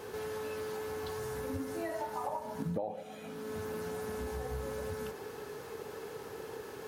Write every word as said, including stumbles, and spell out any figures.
Dos.